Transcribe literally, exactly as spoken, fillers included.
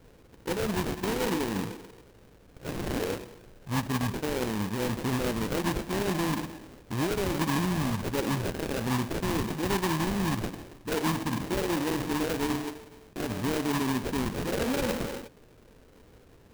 But understanding, yes, you can be changed one to another. Understanding whatever needs that we have in the church, whatever needs that we can pray one to another as brethren in the church.